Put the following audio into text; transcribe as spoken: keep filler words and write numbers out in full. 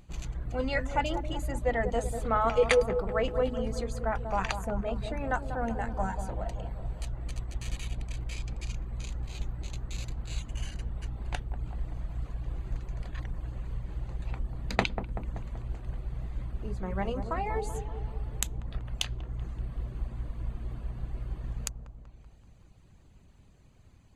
When you're cutting pieces that are this small, it is a great way to use your scrap glass, so make sure you're not throwing that glass away. Use my running pliers.